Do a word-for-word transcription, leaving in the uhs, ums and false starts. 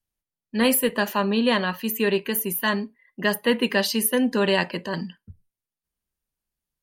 Nahiz eta familian afiziorik ez izan, gaztetik hasi zen toreaketan.